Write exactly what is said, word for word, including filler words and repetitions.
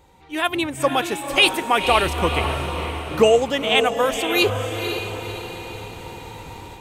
You haven't even so much as tasted my daughter's cooking. Golden anniversary?